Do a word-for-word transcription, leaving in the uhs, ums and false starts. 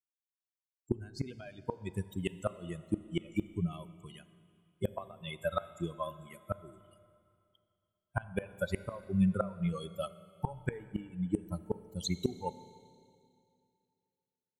Kun hän silmäili pommitettujen talojen tyhjiä ikkuna-aukkoja ja palaneita raitiovaunuja kaduilla, hän vertasi kaupungin raunioita Pompeijiin, jota kohtasi tuho.